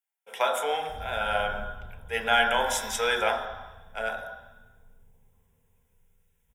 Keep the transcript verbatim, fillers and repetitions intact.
platform. Um, they're no nonsense either. Uh,